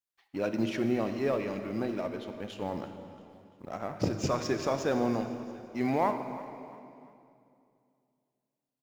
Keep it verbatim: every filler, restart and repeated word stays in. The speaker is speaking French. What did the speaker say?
Il a démissionné en hier et en demain, il avait son pinceau en main. Ah, c'est ça, c'est ça, c'est mon nom. Et moi,